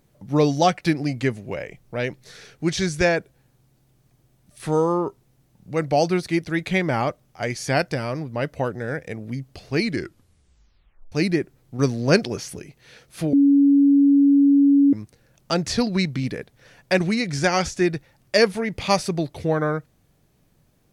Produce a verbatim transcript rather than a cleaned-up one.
reluctantly give way, right? Which is that for when Baldur's Gate three came out, I sat down with my partner and we played it, played it relentlessly for until we beat it. And we exhausted every possible corner